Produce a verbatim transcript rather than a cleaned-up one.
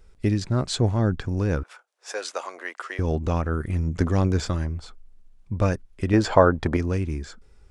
"It is not so hard to live," says the hungry Creole daughter in The Grandissimes, "but it is hard to be ladies."